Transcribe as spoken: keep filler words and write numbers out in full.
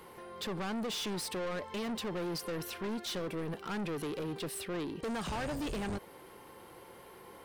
to run the shoe store, and to raise their three children under the age of three. In the heart of the Amazon